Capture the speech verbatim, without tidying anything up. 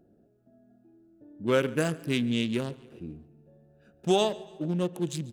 Guardate i miei occhi. Può uno così